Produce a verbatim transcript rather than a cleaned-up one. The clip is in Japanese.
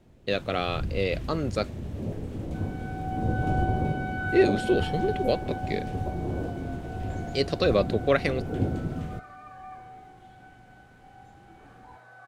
え、だから、えー、安崎、え、嘘、そんなとこあったっけ？え、例えばどこら辺を、